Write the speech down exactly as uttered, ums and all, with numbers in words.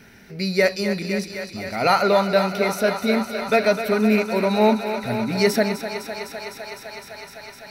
Biyya Ingiliz magaalaa London keessatti baqattoonni Oromoo kan biyya san